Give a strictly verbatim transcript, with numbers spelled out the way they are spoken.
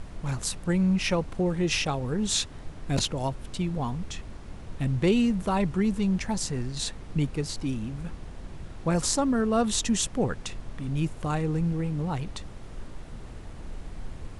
while spring shall pour his showers, as oft he wont, and bathe thy breathing tresses, meekest eve, while summer loves to sport beneath thy lingering light.